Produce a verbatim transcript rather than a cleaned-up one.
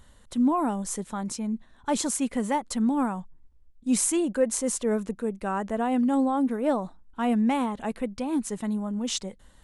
"Tomorrow," said Fantine, "I shall see Cosette tomorrow. You see, good sister of the good God, that I am no longer ill. I am mad. I could dance if anyone wished it."